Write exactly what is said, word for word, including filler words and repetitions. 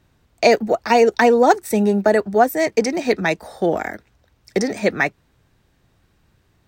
it, I, I loved singing, but it wasn't, it didn't hit my core. It didn't hit my